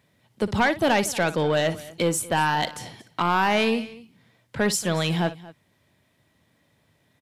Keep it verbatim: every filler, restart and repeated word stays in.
The part that I struggle with is that I personally have